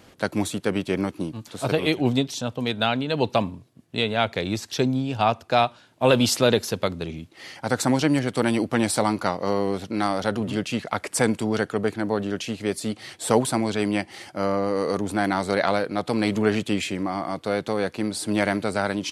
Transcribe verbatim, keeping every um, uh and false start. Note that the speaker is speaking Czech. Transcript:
tak musíte být jednotní. To a to je i uvnitř na tom jednání, nebo tam je nějaké jiskření, hádka, ale výsledek se pak drží? A tak samozřejmě, že to není úplně selanka. Na řadu dílčích akcentů, řekl bych, nebo dílčích věcí jsou samozřejmě různé názory, ale na tom nejdůležitějším, a to je to, jakým směrem ta zahraniční